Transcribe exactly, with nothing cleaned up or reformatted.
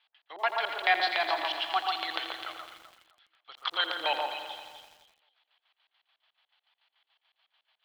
The went to Afghanistan almost twenty years ago, with clear goals.